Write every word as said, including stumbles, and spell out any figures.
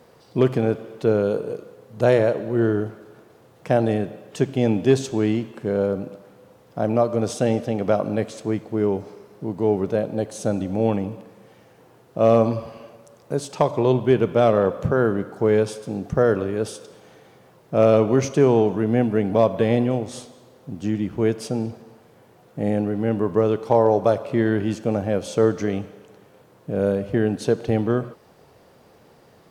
looking at uh, that, we're kind of took in this week. Uh, I'm not going to say anything about next week. We'll we'll go over that next Sunday morning. Um, let's talk a little bit about our prayer request and prayer list. Uh, we're still remembering Bob Daniels, Judy Whitson, and remember Brother Carl back here. He's going to have surgery uh, here in September.